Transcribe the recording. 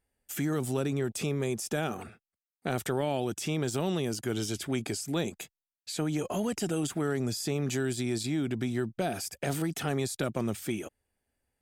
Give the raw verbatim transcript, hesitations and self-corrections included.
Fear of letting your teammates down. After all, a team is only as good as its weakest link, so you owe it to those wearing the same jersey as you to be your best every time you step on the field.